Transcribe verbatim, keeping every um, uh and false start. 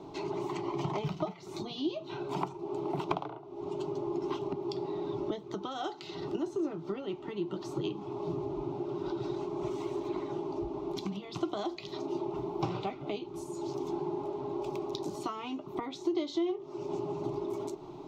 a book sleeve with the book, and this is a really pretty book sleeve. And here's the book, Dark Fates, signed first edition.